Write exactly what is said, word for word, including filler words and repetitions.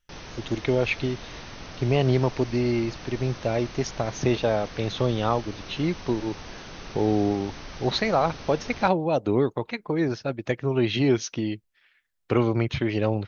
Futuro que eu acho que, que me anima a poder experimentar e testar. Você já pensou em algo do tipo? Ou, ou sei lá, pode ser carro voador, qualquer coisa, sabe? Tecnologias que provavelmente surgirão no